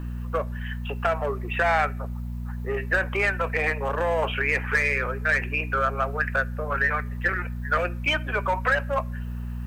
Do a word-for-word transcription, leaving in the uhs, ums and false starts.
se está movilizando. Eh, yo entiendo que es engorroso y es feo y no es lindo dar la vuelta a todo León. Yo lo entiendo y lo comprendo,